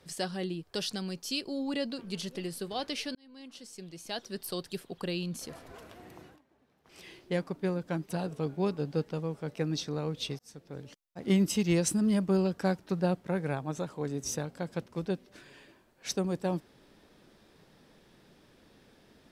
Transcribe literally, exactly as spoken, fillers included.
взагалі. Тож на меті у уряду діджиталізувати щонайменше сімдесят відсотків українців. Я купила конца два года до того, как я начала учиться только. И интересно мне было, как туда программа заходит вся, как откуда, что мы там